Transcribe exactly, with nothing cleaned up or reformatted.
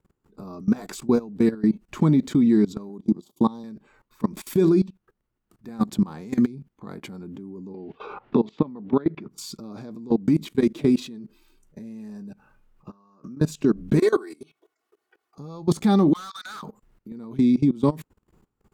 uh, Maxwell Berry, twenty-two years old. He was flying from Philly down to Miami, probably trying to do a little little summer break, uh, have a little beach vacation. And uh, Mister Berry uh, was kind of wilding out. You know, he, he was on